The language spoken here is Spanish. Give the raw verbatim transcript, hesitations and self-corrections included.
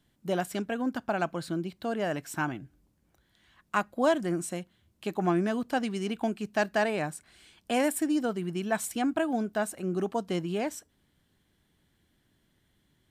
de las cien preguntas para la porción de historia del examen. Acuérdense que como a mí me gusta dividir y conquistar tareas, he decidido dividir las cien preguntas en grupos de diez